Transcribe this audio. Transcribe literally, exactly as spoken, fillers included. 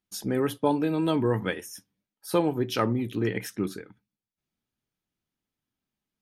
may respond in a number of ways, some of which are mutually exclusive.